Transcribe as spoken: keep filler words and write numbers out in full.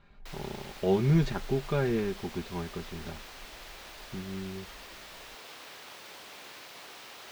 어, 어느 작곡가의 곡을 정할 것인가. 음,